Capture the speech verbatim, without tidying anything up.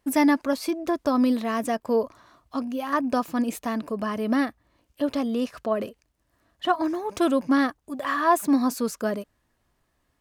एकजना प्रसिद्ध तमिल राजाको अज्ञात दफन स्थानको बारेमा एउटा लेख पढेँ र अनौठो रूपमा उदास महसुस गरेँ।